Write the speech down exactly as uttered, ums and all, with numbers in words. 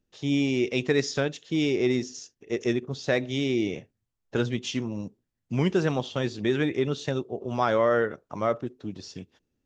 que é interessante que eles, ele consegue transmitir muitas emoções, mesmo ele não sendo o maior, a maior amplitude, assim.